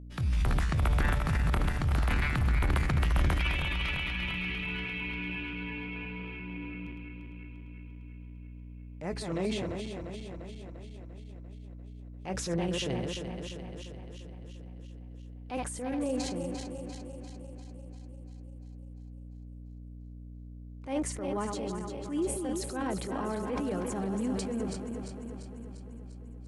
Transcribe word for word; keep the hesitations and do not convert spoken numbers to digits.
Externation. Externation. Externation. Thanks for watching. Please subscribe to our videos on YouTube.